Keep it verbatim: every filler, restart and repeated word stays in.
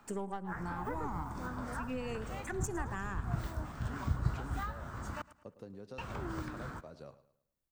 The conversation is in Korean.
들어가는구나. 와, 되게 참신하다. 어떤 여자 사랑에 빠져